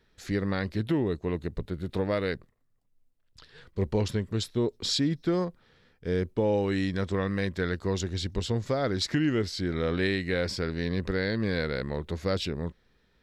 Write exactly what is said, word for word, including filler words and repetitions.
firma anche tu, è quello che potete trovare proposto in questo sito. E poi naturalmente le cose che si possono fare: iscriversi alla Lega Salvini Premier, è molto facile, molto